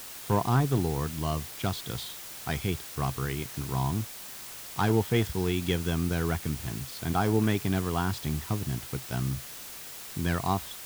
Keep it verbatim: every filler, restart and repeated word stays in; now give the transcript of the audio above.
For I, the Lord, love justice. I hate robbery and wrong. I will faithfully give them their recompense, and I will make an everlasting covenant with them. Their off